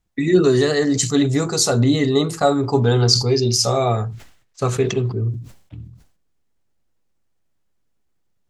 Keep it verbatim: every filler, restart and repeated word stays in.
Tranquilo, já, ele, tipo, ele viu que eu sabia, ele nem ficava me cobrando as coisas, ele só, só foi tranquilo.